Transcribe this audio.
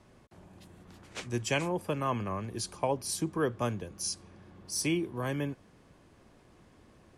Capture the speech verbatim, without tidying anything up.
The general phenomenon is called superabundance. See Riemann